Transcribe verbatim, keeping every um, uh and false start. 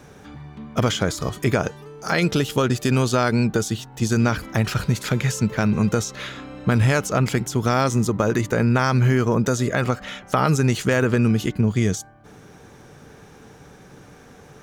Aber scheiß drauf, egal. Eigentlich wollte ich dir nur sagen, dass ich diese Nacht einfach nicht vergessen kann und dass mein Herz anfängt zu rasen, sobald ich deinen Namen höre und dass ich einfach wahnsinnig werde, wenn du mich ignorierst.